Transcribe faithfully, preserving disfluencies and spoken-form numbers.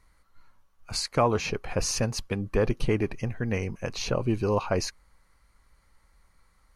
A scholarship has since been dedicated in her name at Shelbyville High School.